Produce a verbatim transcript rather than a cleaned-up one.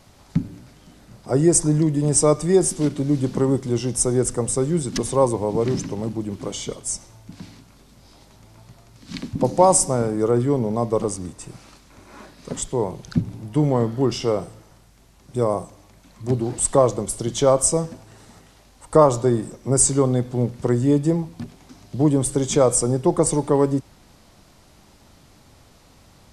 А если люди не соответствуют, и люди привыкли жить в Советском Союзе, то сразу говорю, что мы будем прощаться. Попасная и району надо развитие. Так что, думаю, больше я буду с каждым встречаться. В каждый населенный пункт приедем. Будем встречаться не только с руководителями.